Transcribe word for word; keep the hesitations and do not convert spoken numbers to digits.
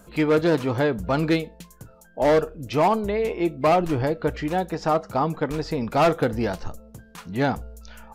की वजह जो है बन गई और जॉन ने एक बार जो है कटरीना के साथ काम करने से इनकार कर दिया था। जी हाँ,